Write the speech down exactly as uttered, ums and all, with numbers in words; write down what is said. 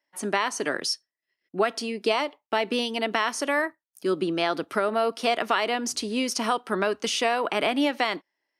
It's ambassadors. What do you get by being an ambassador? You'll be mailed a promo kit of items to use to help promote the show at any event.